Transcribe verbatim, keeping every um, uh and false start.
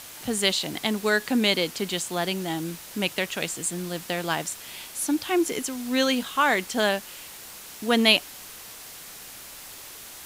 position, and we're committed to just letting them make their choices and live their lives. Sometimes it's really hard to, when they